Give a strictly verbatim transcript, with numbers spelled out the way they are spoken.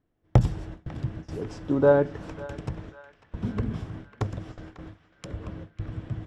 Let's do that.